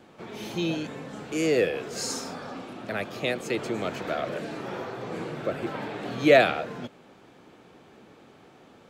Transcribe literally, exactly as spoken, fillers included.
He is, and I can't say too much about it, but he, yeah.